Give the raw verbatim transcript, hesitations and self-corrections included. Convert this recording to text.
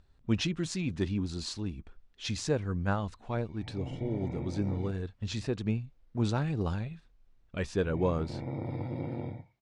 When she perceived that he was asleep, she set her mouth quietly to the hole that was in the lid, and she said to me, "Was I alive?" I said I was.